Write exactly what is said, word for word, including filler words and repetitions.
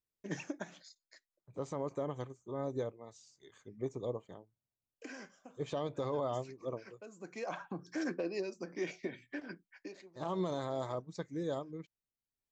انت اصلا قلت انا فكرت تقول انا دي ارناس، يخرب بيت القرف يا عم. امشي يا عم، انت هو يا عم القرف ده. قصدك ايه يا عم؟ يعني ايه قصدك ايه؟ ايه يخرب يا بيت عم القرف انا ده؟ ه- هبوسك ليه يا عم؟ امشي.